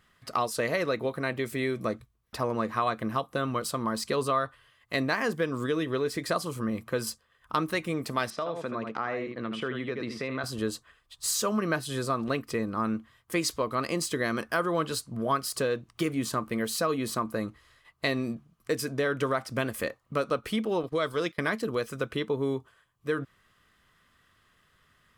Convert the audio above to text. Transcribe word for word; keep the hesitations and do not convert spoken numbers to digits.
I'll say, hey, like, what can I do for you? Like, tell them like how I can help them, what some of my skills are. And that has been really, really successful for me because I'm thinking to myself and like I, and I'm sure you get these same messages, so many messages on LinkedIn, on Facebook, on Instagram, and everyone just wants to give you something or sell you something. And it's their direct benefit. But the people who I've really connected with are the people who they're